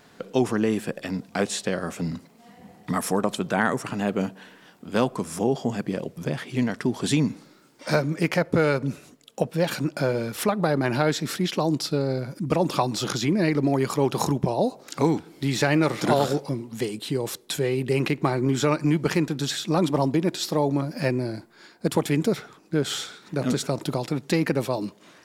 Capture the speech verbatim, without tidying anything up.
overleven en uitsterven. Maar voordat we het daarover gaan hebben, welke vogel heb jij op weg hier naartoe gezien? Um, ik heb uh, op weg uh, vlakbij mijn huis in Friesland uh, brandganzen gezien. Een hele mooie grote groep al. Oh, die zijn er terug. Al een weekje of twee, denk ik. Maar nu, nu begint het dus langzamerhand binnen te stromen en uh, het wordt winter. Dus dat ja. is dan natuurlijk altijd het teken daarvan.